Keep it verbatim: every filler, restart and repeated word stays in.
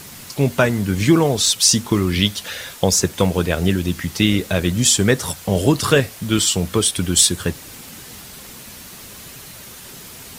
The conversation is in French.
campagne de violence psychologique. En septembre dernier, le député avait dû se mettre en retrait de son poste de secrétaire.